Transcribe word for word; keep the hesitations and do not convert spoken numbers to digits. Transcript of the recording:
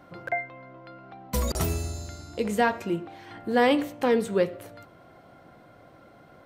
Exactly. Length times width.